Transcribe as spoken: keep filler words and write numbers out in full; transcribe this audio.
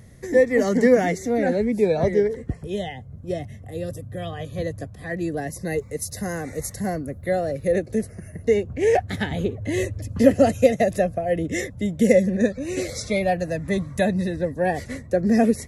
No, dude, I'll do it. I swear. Let me do it. I'll do it. Yeah, yeah. Hey, yo, the girl I hit at the party last night. It's Tom. It's Tom. The girl I hit at the party. I, the girl I hit at the party began straight out of the big Dungeons of Rat. The mouse.